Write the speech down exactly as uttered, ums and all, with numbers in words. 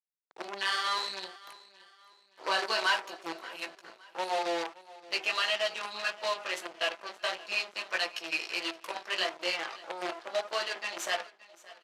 una, o algo de marketing, por ejemplo, o de qué manera yo me puedo presentar con tal cliente para que él compre la idea, o cómo puedo yo organizar